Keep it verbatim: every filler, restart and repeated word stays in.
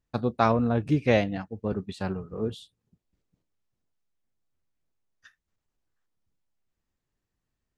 Satu tahun lagi kayaknya aku baru bisa lulus.